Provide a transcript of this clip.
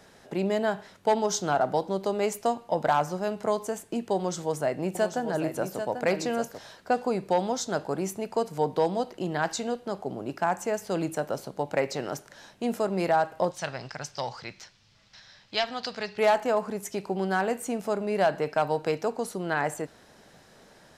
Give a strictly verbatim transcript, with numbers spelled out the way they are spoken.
примена, помош на работното место, образовен процес и помош во заедницата на лица со попреченост, како и помош на корисникот во домот и начинот на комуникација со лицата со попреченост, информираат од Црвен крст Охрид. Јавното претпријатие Охридски комуналец информира дека во петок осумнаесет